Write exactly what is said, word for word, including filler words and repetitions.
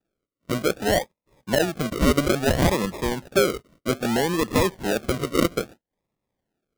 And guess what? Now you can get rid of your auto insurance too, with the name of the post-it and the benefit.